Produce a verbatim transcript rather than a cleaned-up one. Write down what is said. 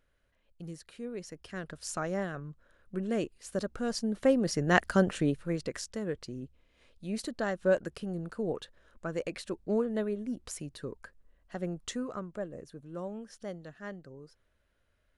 In his curious account of Siam, relates that a person famous in that country for his dexterity used to divert the king and court by the extraordinary leaps he took, having two umbrellas with long slender handles